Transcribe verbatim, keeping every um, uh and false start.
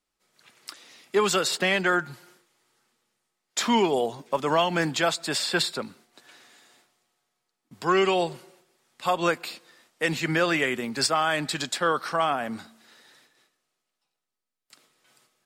It was a standard tool of the Roman justice system. Brutal, public, and humiliating, designed to deter crime.